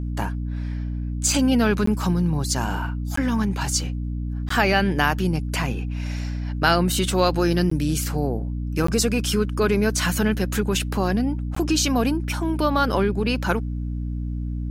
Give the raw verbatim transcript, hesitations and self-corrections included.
있다. 챙이 넓은 검은 모자, 헐렁한 바지, 하얀 나비 넥타이, 마음씨 좋아 보이는 미소, 여기저기 기웃거리며 자선을 베풀고 싶어하는 호기심 어린 평범한 얼굴이 바로